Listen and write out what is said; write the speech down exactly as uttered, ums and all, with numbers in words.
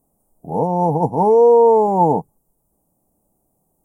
Whoa-ho-ho!